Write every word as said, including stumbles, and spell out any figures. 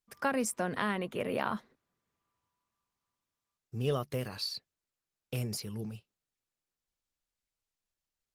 Kariston äänikirjaa. Mila Teräs, Ensilumi.